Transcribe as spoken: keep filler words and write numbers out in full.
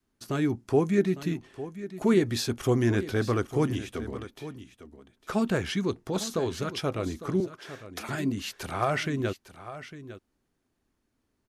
znaju povjeriti koje bi se promjene trebale kod njih dogoditi. Kao da je život postao začarani krug trajnih traženja,